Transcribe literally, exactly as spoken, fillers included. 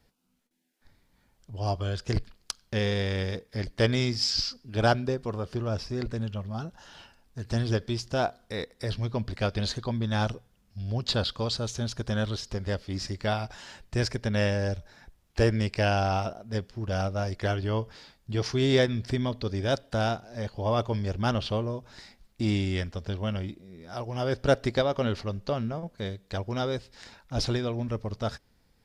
Buah, pero es que el, eh, el tenis grande, por decirlo así, el tenis normal, el tenis de pista eh, es muy complicado. Tienes que combinar muchas cosas. Tienes que tener resistencia física, tienes que tener técnica depurada. Y claro, yo, yo fui encima autodidacta, eh, jugaba con mi hermano solo. Y entonces, bueno, y, y alguna vez practicaba con el frontón, ¿no? Que, que alguna vez ha salido algún reportaje